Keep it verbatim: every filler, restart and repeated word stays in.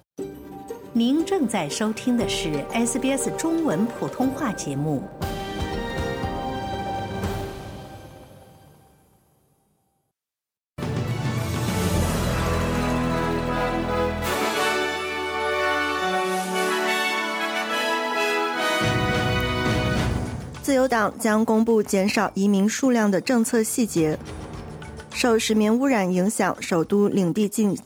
您正在收听的是 S B S 中文普通话节目。自由党将公布减少移民数量的政策细节。受石棉污染影响，首都领地近